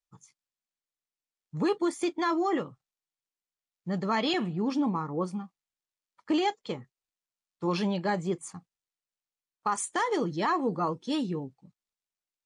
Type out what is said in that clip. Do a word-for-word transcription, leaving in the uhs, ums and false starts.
Выпустить на волю? На дворе вьюжно-морозно. В клетке? Тоже не годится. Поставил я в уголке елку.